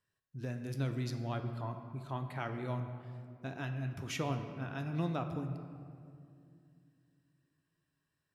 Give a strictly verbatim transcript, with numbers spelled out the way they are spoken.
then there's no reason why we can't we can't carry on and, and push on. And on that point,